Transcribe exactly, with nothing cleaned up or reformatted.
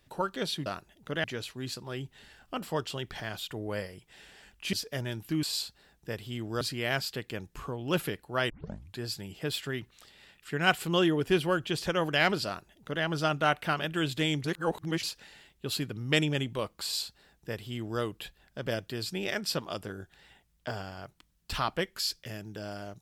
Korka Sudan just recently, unfortunately, passed away. Just an enthusiast that he wrote enthusiastic and prolific writer of Disney history. If you're not familiar with his work, just head over to Amazon. Go to amazon dot com, enter his name, you'll see the many, many books that he wrote about Disney and some other uh, topics and uh,